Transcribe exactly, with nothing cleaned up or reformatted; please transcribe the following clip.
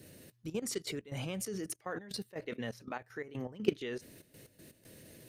The Institute enhances its partners' effectiveness by creating linkages